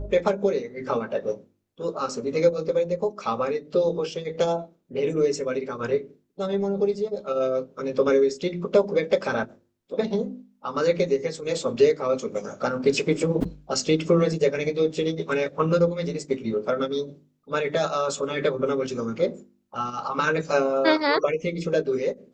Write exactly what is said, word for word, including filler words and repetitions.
Prefer করে এই খাবারটাকে। তো সেদিক থেকে বলতে পারি দেখো খাবারের তো অবশ্যই একটা ভ্যালু রয়েছে বাড়ির খাবারে। তো আমি মনে করি যে আহ মানে তোমার ওই স্ট্রিট ফুডটাও খুব একটা খারাপ। তবে হ্যাঁ, আমাদেরকে দেখে শুনে সব জায়গায় খাওয়া চলবে না, কারণ কিছু কিছু স্ট্রিট ফুড রয়েছে যেখানে কিন্তু হচ্ছে মানে অন্য রকমের জিনিস বিক্রি হয়। কারণ আমি আমার এটা আহ, শোনা একটা ঘটনা বলছি তোমাকে। আহ আমার আহ, বাড়ি থেকে কিছুটা দূরে